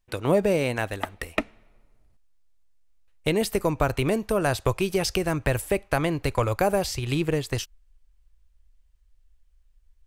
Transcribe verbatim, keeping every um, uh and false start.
nueve en adelante. En este compartimento las boquillas quedan perfectamente colocadas y libres de